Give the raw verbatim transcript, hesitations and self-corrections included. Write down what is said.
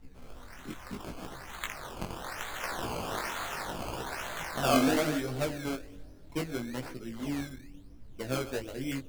الله يهنئ كل المصريين بهذا العيد